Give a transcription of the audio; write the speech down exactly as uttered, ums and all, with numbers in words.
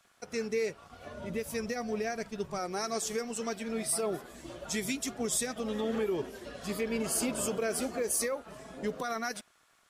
atender e defender a mulher aqui do Paraná. Nós tivemos uma diminuição de vinte por cento no número de feminicídios. O Brasil cresceu e o Paraná